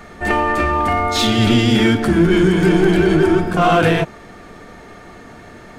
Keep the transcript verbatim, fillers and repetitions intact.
散りゆく彼